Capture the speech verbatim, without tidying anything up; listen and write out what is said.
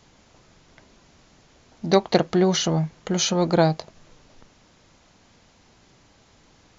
доктор плюшева плюшевоград